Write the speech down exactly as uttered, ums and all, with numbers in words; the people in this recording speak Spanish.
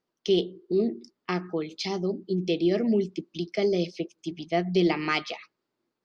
que un acolchado interior multiplica la efectividad de la malla.